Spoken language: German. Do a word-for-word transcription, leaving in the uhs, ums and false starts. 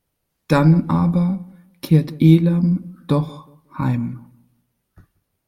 Dann aber kehrt Elam doch heim.